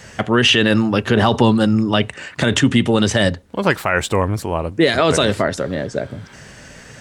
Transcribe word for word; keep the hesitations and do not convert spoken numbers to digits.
apparition and like could help him and like kind of two people in his head. Well, it's like Firestorm. It's a lot of yeah. Oh, it's like a Firestorm. Yeah, exactly.